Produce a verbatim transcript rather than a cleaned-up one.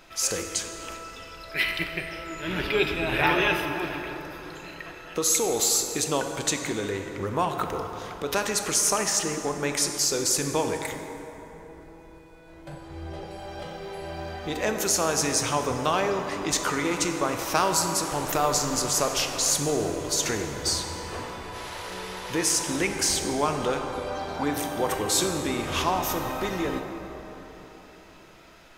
State. Good. The source is not particularly remarkable, but that is precisely what makes it so symbolic. It emphasizes how the Nile is created by thousands upon thousands of such small streams. This links Rwanda with what will soon be half a billion